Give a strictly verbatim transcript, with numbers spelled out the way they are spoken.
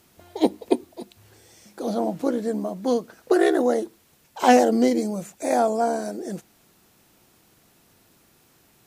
because I'm going to put it in my book. But anyway, I had a meeting with Al Line and